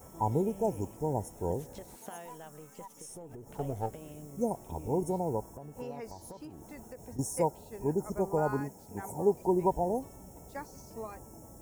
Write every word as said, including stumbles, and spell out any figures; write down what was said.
আমেৰিকা যুক্তৰাষ্ট্ৰৰ দেশসমূহক ইয়াৰ আৱৰ্জনা ৰপ্তানি কৰাৰ পাছতো বিশ্বক প্ৰদূষিত কৰা বুলি দোষাৰোপ কৰিব পাৰে?